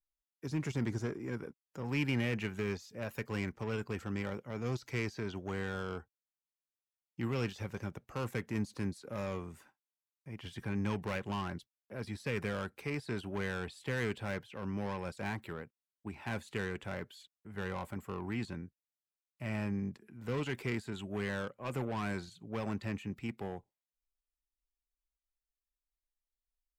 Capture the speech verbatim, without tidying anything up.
it's interesting because it, you know, the, the leading edge of this ethically and politically for me are, are those cases where you really just have the kind of the perfect instance of just kind of no bright lines. As you say, there are cases where stereotypes are more or less accurate. We have stereotypes very often for a reason. And those are cases where otherwise well-intentioned people